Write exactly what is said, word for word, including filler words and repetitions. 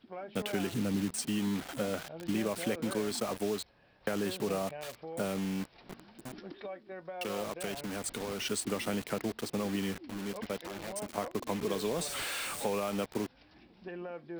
natürlich in der Medizin, äh, Leberfleckengröße, obwohl es gefährlich oder ähm, ab welchem Herzgeräusch ist die Wahrscheinlichkeit hoch, dass man irgendwie einen Herzinfarkt bekommt oder sowas. Oder in der Produktion